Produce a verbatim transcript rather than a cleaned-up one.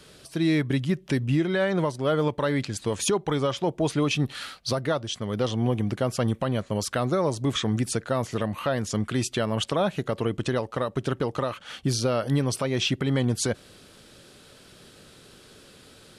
Бригитта Бирляйн возглавила правительство. Все произошло после очень загадочного и даже многим до конца непонятного скандала с бывшим вице-канцлером Хайнцем Кристианом Штрахе, который потерял, потерпел крах из-за ненастоящей племянницы